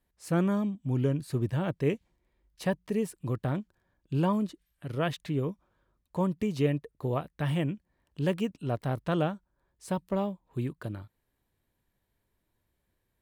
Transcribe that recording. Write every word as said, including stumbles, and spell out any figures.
ᱥᱟᱱᱟᱢ ᱢᱩᱞᱟᱱ ᱥᱩᱵᱤᱫᱷ ᱟᱛᱮ ᱪᱷᱚᱛᱨᱤᱥ ᱜᱚᱴᱟᱝ ᱞᱟᱣᱩᱧᱡᱽ ᱨᱟᱥᱴᱨᱤᱭᱚ ᱠᱚᱱᱴᱤᱱᱡᱮᱱᱴ ᱠᱚᱣᱟᱜ ᱛᱟᱦᱮᱱ ᱞᱟᱹᱜᱤᱫ ᱞᱟᱛᱟᱨ ᱛᱟᱞᱟ ᱥᱟᱯᱲᱟᱣ ᱦᱩᱭᱩᱜ ᱠᱟᱱᱟ ᱾